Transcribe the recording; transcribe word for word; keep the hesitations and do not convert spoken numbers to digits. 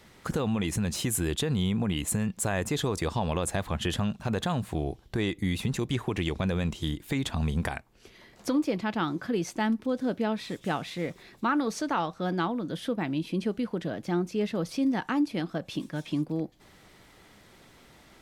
科特·莫里森的妻子珍妮·莫里森在接受九号网络采访时称，她的丈夫对与寻求庇护者有关的问题非常敏感。总检察长克里斯丹·波特表示，表示马努斯岛和瑙鲁的数百名寻求庇护者将接受新的安全和品格评估。